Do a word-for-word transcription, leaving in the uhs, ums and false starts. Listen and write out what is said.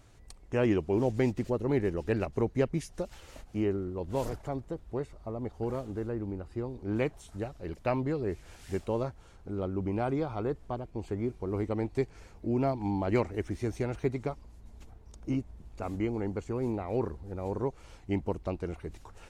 que ha ido por unos veinticuatro mil en lo que es la propia pista, y en los dos restantes pues a la mejora de la iluminación L E Ds, ya el cambio de, de todas las luminarias a L E D para conseguir pues lógicamente una mayor eficiencia energética y también una inversión en ahorro, en ahorro importante energético.